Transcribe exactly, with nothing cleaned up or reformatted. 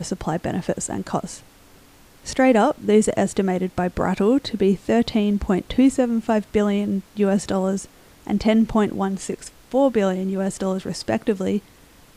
supply benefits and costs. Straight up, these are estimated by Brattle to be thirteen point two seven five billion US dollars and ten point one six four billion US dollars respectively,